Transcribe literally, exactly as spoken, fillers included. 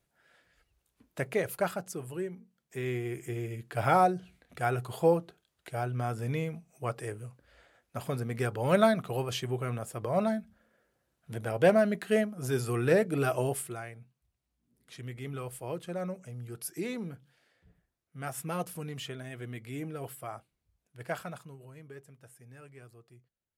תקף, ככה צוברים אה, אה, קהל, קהל לקוחות, קהל מאזינים, whatever. נכון, זה מגיע באונליין, קרוב השיווק היום נעשה באונליין, ובהרבה מהמקרים זה זולג לאופליין. כשמגיעים להופעות שלנו, הם יוצאים מהסמארטפונים שלהם ומגיעים להופעה. וככה אנחנו רואים בעצם את הסינרגיה הזאת